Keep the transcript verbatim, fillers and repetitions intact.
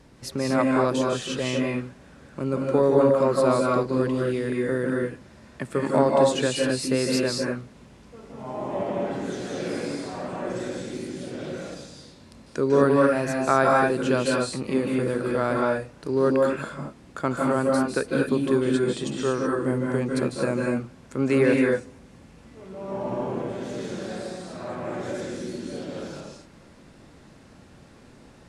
This may not blush with shame, when the poor one calls out, the Lord he heard, and from all distress he saves him. The Lord has eye for the just and ear for their cry. The Lord co confronts the evildoers who destroy remembrance of them from the earth.